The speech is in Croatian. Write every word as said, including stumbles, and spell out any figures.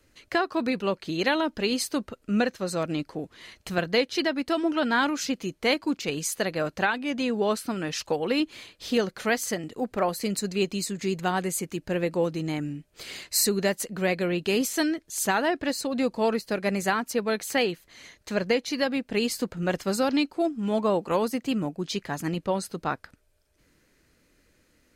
kako bi blokirala pristup mrtvozorniku, tvrdeći da bi to moglo narušiti tekuće istrage o tragediji u osnovnoj školi Hill Crescent u prosincu dvije tisuće dvadeset prve. godine. Sudac Gregory Gayson sada je presudio korist organizacije WorkSafe, tvrdeći da bi pristup mrtvozorniku mogao ugroziti mogući kazneni postupak.